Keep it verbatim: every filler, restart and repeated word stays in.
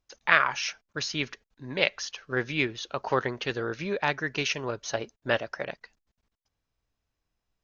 Ash received "mixed" reviews according to the review aggregation website Metacritic.